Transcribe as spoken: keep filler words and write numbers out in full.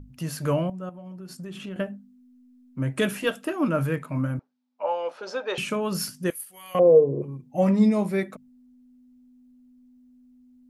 dix secondes avant de se déchirer. Mais quelle fierté on avait quand même. On faisait des choses, des fois, on innovait.